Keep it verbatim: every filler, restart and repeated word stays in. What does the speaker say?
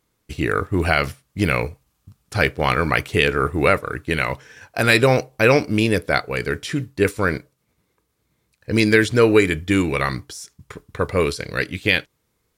here who have, you know, type one, or my kid or whoever, you know, and I don't, I don't mean it that way. They're two different. I mean, there's no way to do what I'm p- proposing, right? You can't,